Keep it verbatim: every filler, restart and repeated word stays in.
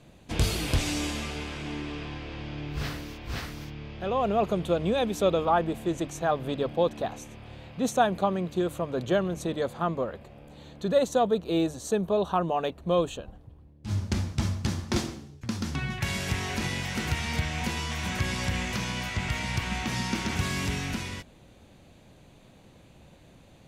Hello and welcome to a new episode of I B Physics Help video podcast. This time coming to you from the German city of Hamburg. Today's topic is simple harmonic motion.